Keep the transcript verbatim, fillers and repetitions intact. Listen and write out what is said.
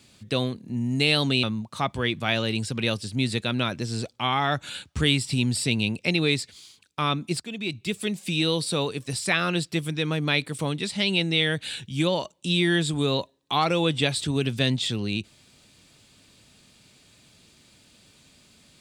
Don't nail me. I'm copyright violating somebody else's music. I'm not. This is our praise team singing. Anyways, um, it's going to be a different feel. So if the sound is different than my microphone, just hang in there. Your ears will auto adjust to it eventually.